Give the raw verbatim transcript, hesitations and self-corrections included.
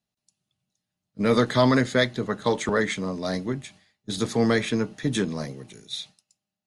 Another common effect of acculturation on language is the formation of pidgin languages.